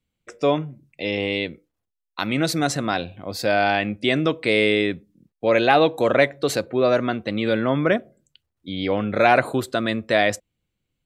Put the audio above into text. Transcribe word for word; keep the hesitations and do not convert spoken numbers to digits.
Eh, a mí no se me hace mal. O sea, entiendo que por el lado correcto se pudo haber mantenido el nombre y honrar justamente a este